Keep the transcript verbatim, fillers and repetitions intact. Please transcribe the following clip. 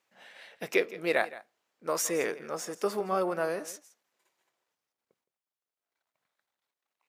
Es que, mira, no sé, no sé, ¿tú has fumado alguna vez?